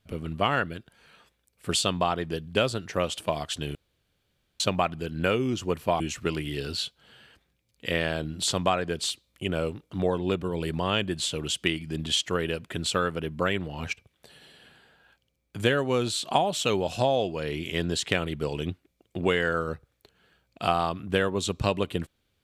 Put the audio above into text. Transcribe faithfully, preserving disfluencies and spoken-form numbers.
of environment for somebody that doesn't trust Fox News, somebody that knows what Fox News really is, and somebody that's, you know, more liberally minded, so to speak, than just straight up conservative brainwashed. There was also a hallway in this county building where um, there was a public